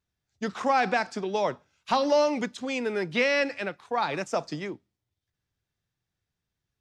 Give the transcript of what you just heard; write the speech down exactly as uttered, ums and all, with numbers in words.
You cry back to the Lord. How long between an again and a cry? That's up to you.